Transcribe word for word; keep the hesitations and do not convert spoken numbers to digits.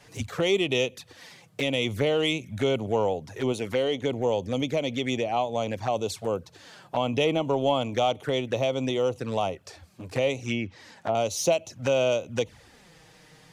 He created it in a very good world. It was a very good world. Let me kind of give you the outline of how this worked. On day number one, God created the heaven, the earth, and light. Okay, he uh, set the the